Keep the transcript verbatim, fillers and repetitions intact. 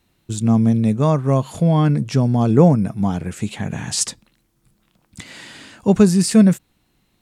روزنامه نگار را خوان جمالون معرفی کرده است. اپوزیسیون